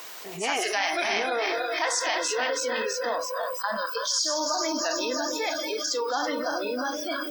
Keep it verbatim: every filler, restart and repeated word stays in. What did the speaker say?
さすがやね。確かに言われてみると、あの液晶画面が見えません。液晶画面が見えません。